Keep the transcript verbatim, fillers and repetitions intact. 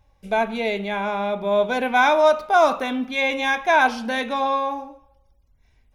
zbawienia, bo wyrwał od potępienia każdego.